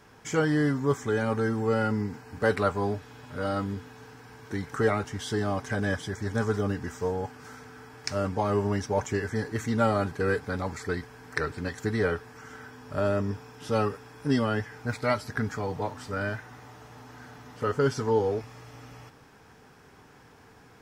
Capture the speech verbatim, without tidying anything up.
Show you roughly how to um, bed level um, the Creality C R ten S. If you've never done it before, um, by all means watch it. If you, if you know how to do it, then obviously go to the next video. Um, so anyway, that's the control box there. So first of all,